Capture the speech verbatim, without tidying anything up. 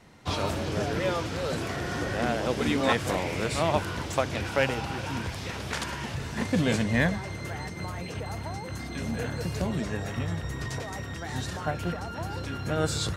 Yeah, I'm good. Yeah, what do you pay for all this? Oh, fucking Friday the thirteenth. I could live in here. I could totally live in here. Is this the factory? No, this is a